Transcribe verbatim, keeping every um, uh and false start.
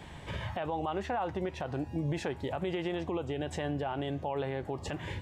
এবং মানুষের আলটিমেট সাধন বিষয় কি, আপনি যে জিনিসগুলো জেনেছেন, জানেন, পড়ালেখা করছেন,